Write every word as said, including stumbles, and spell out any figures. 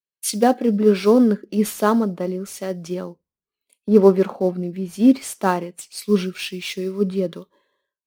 себя приближенных и сам отдалился от дел. Его верховный визирь, старец, служивший еще его деду,